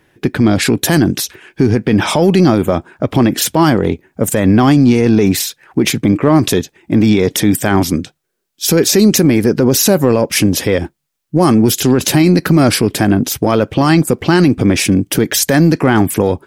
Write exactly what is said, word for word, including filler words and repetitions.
the commercial tenants who had been holding over upon expiry of their nine-year lease, which had been granted in the year two thousand. So it seemed to me that there were several options here. One was to retain the commercial tenants while applying for planning permission to extend the ground floor